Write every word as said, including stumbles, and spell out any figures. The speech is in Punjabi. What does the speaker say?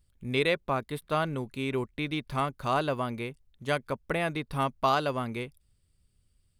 ਨਿਰੇ ਪਾਕਿਸਤਾਨ ਨੂੰ ਕੀ ਰੋਟੀ ਦੀ ਥਾਂ ਖਾ ਲਵਾਂਗੇ ਜਾਂ ਕੱਪੜਿਆਂ ਦੀ ਥਾਂ ਪਾ ਲਵਾਂਗੇ.